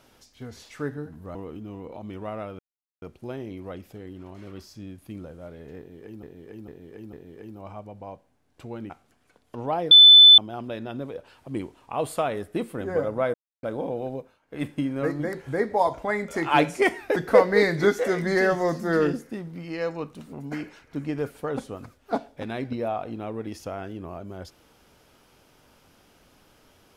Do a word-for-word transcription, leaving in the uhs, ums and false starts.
just triggered. Right. You know, I mean, right out of the plane, right there. You know, I never see a thing like that. You know, you know, you know, I have about twenty. Right. I mean, I'm like, I never. I mean, outside it's different, yeah. but right, like, whoa, whoa, whoa. You know, they, I mean? they they bought plane tickets to come in just to be just, able to just to be able to for me to get the first one. An idea, you know, already signed. You know, I'm.